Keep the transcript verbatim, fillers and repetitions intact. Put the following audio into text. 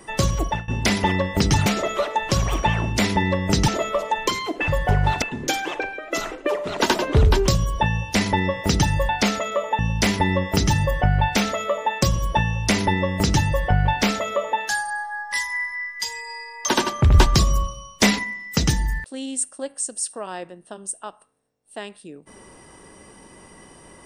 Please click subscribe and thumbs up. Thank you.